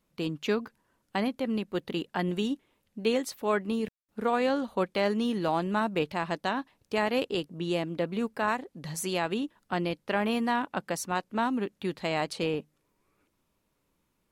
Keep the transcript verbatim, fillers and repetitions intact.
ટેન્ચુગ અને તેમની પુત્રી અન્વી ડેલ્સફોર્ડની રોયલ હોટેલની લોનમાં બેઠા હતા ત્યારે એક બીએમડબલ્યુ કાર ધસી આવી અને ત્રણેયના અકસ્માતમાં મૃત્યુ થયા છે.